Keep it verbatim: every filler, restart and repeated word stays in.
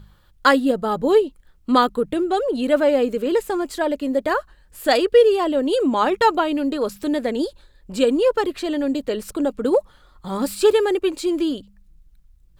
అయ్యబాబోయ్! మా కుటుంబం ఇరవై ఐదు వేల సంవత్సరాల కిందట సైబీరియాలోని మాల్టా బాయ్ నుండి వస్తున్నదని జన్యు పరీక్షల నుండి తెలుసుకున్నప్పుడు ఆశ్చర్యమనిపించింది.